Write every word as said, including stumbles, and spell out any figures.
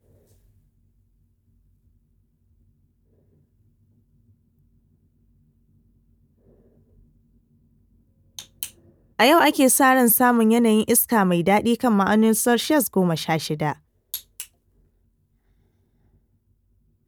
A yau ake sa ran samun yanayin iska mai daɗi kan ma'aunin Celsius goma sha shida.